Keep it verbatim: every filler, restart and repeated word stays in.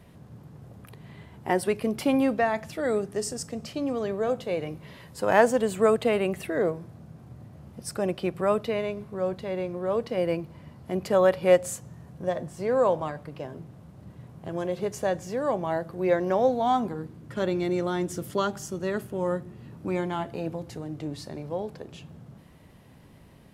As we continue back through, this is continually rotating. So as it is rotating through, it's going to keep rotating, rotating, rotating until it hits that zero mark again. And when it hits that zero mark, we are no longer cutting any lines of flux, so therefore we are not able to induce any voltage.